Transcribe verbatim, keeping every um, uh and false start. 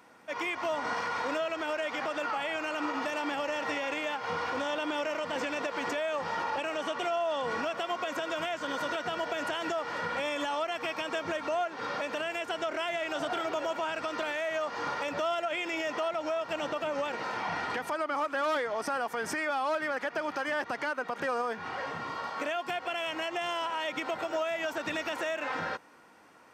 Equipo, uno de los mejores equipos del país, una de las mejores artillerías, una de las mejores rotaciones de picheo, pero nosotros no estamos pensando en eso, nosotros estamos pensando en la hora que canten play ball, entrar en esas dos rayas y nosotros nos vamos a fajar contra ellos en todos los innings y en todos los juegos que nos toca jugar. ¿Qué fue lo mejor de hoy? O sea, la ofensiva, Oliver, ¿qué te gustaría destacar del partido de hoy? Creo que para ganarle a, a equipos como ellos se tiene que hacer